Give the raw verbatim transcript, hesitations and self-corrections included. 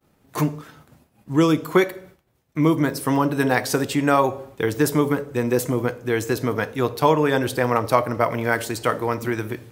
really quick movements from one to the next so that you know there's this movement, then this movement, there's this movement. You'll totally understand what I'm talking about when you actually start going through the